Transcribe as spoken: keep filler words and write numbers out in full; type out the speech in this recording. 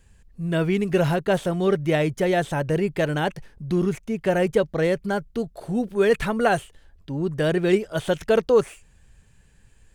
नवीन ग्राहकासमोर द्यायच्या या सादरीकरणात दुरुस्ती करायच्या प्रयत्नात तू खूप वेळ थांबलास. तू दर वेळी असंच करतोस.